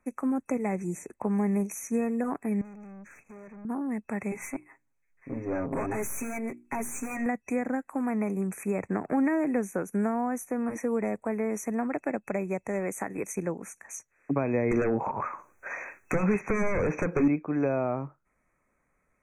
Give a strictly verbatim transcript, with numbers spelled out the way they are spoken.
Y como te la dije, como en el cielo, en el infierno, me parece. Ya, bueno. Así en, así en la tierra como en el infierno. Uno de los dos. No estoy muy segura de cuál es el nombre, pero por ahí ya te debe salir si lo buscas. Vale, ahí la busco. ¿Tú has visto esta película